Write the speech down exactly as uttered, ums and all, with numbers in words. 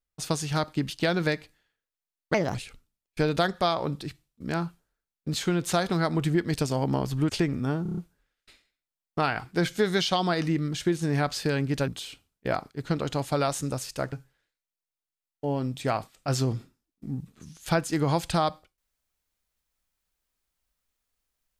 Das, was ich habe, gebe ich gerne weg. Ich werde dankbar und ich, ja, wenn ich schöne Zeichnungen habe, motiviert mich das auch immer. So blöd klingt, ne? Naja, wir, wir schauen mal, ihr Lieben. Spätestens in den Herbstferien geht halt, ja, ihr könnt euch darauf verlassen, dass ich da. Und ja, also, falls ihr gehofft habt,